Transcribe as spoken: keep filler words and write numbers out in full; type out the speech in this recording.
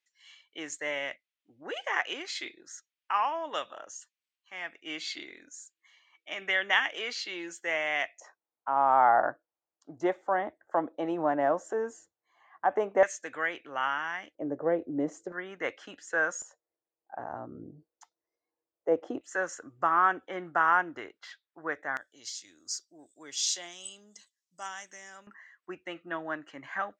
is that we got issues. All of us have issues. And they're not issues that are different from anyone else's. I think that's the great lie and the great mystery that keeps us um, that keeps us bond in bondage with our issues. W- We're shamed by them. We think no one can help